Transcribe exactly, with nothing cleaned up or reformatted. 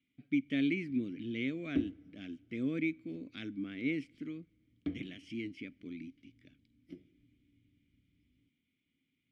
Capitalismo, leo al, al teórico, al maestro de la ciencia política.